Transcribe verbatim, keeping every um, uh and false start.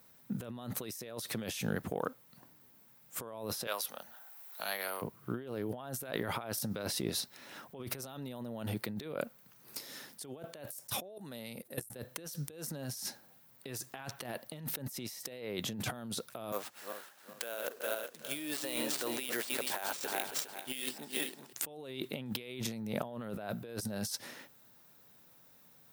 the monthly sales commission report for all the salesmen. And I go, really? Why is that your highest and best use? Well, because I'm the only one who can do it. So what that's told me is that this business is at that infancy stage in terms of the, the using the leader's capacity, you, you fully engaging the owner of that business